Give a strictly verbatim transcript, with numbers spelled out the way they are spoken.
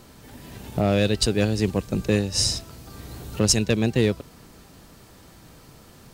haber hecho viajes importantes recientemente. Yo